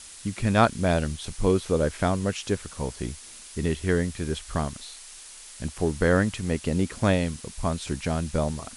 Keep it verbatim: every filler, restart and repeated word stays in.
You cannot, madam, suppose that I found much difficulty in adhering to this promise, and forbearing to make any claim upon Sir John Belmont.